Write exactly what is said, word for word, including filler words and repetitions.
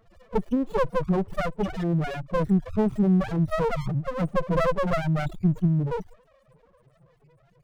The future for Hope Cycle Anywhere was increasingly uncertain as the global landmass continued.